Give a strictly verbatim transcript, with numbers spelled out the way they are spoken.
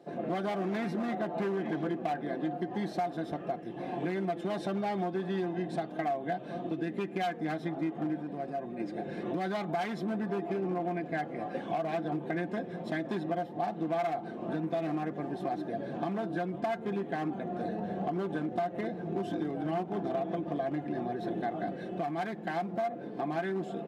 दो हज़ार उन्नीस में इकट्ठे हुए थे बड़ी पार्टियां जिनकी तीस साल से सत्ता थी, लेकिन मछुआ समुदाय मोदी जी योगी के साथ खड़ा हो गया। तो देखिए क्या ऐतिहासिक जीत मिली थी दो हज़ार उन्नीस का। दो हज़ार बाईस में भी देखिए उन लोगों ने क्या किया, और आज हम खड़े थे सैंतीस बरस बाद दोबारा जनता ने हमारे पर विश्वास किया। हम लोग जनता के लिए काम करते हैं, हम लोग जनता के उस योजनाओं को धरातल पर लाने के लिए हमारी सरकार का, तो हमारे काम पर हमारे उस